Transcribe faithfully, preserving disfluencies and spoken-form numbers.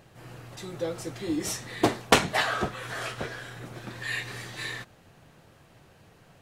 Two dunks apiece.